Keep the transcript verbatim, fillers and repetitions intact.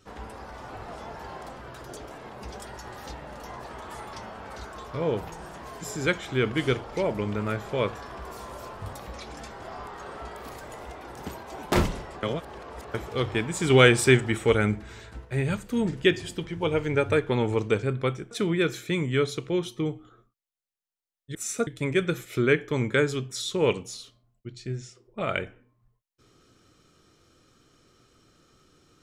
Oh, this is actually a bigger problem than I thought. Okay, this is why I saved beforehand. I have to get used to people having that icon over their head, but it's a weird thing. You're supposed to... You can get deflect on guys with swords, which is why.